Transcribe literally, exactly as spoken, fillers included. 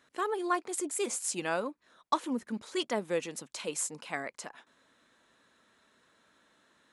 family likeness exists, you know, often with complete divergence of taste and character.